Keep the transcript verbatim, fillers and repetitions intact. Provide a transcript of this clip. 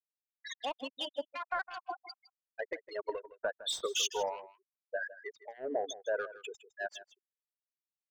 I think the envelope effect is so strong that it's almost better to just answer